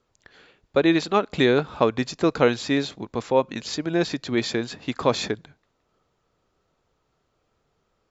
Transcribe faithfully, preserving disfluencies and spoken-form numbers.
But it is not clear how digital currencies would perform in similar situations, he cautioned.